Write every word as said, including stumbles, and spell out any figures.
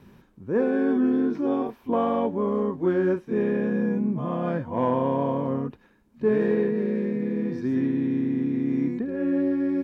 There is a flower within my heart, Daisy, Daisy.